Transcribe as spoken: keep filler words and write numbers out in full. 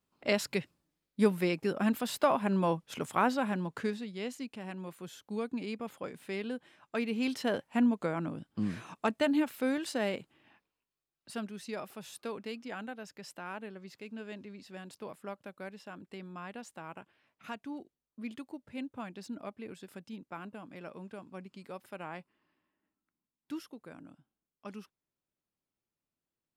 aske jo vækket, og han forstår, at han må slå fra sig, han må kysse Jessica, han må få skurken Eberfrø fældet, og i det hele taget, han må gøre noget. Mm. Og den her følelse af, som du siger, at forstå, det er ikke de andre, der skal starte, eller vi skal ikke nødvendigvis være en stor flok, der gør det sammen, det er mig, der starter. Har du, vil du kunne pinpointe sådan en oplevelse fra din barndom eller ungdom, hvor det gik op for dig, du skulle gøre noget, og du